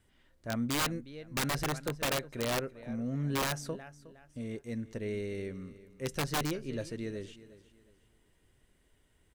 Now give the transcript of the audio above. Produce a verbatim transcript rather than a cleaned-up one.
También van a hacer esto para crear como un lazo eh, entre esta serie y la serie de